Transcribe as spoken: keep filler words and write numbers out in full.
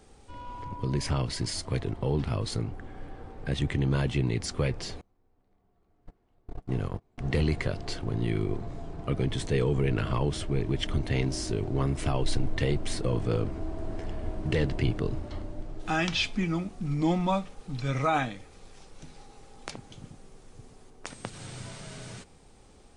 Well, this house is quite an old house, and as you can imagine, it's quite, you know, delicate when you are going to stay over in a house where, which contains uh, one thousand tapes of uh, dead people. Einspielung Nummer drei.